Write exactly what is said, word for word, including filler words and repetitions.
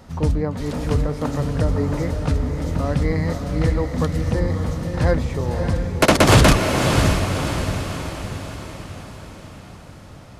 को भी हम एक छोटा सा फटका देंगे। आगे हैं ये लोग पति से हर शो।